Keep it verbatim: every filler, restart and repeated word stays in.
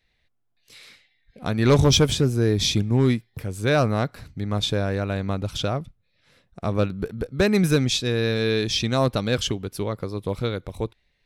אני לא חושב שזה שינוי כזה ענק ממה שהיה להם עד עכשיו, אבל בין אם זה שינה אותם איכשהו בצורה כזאת או אחרת, פחות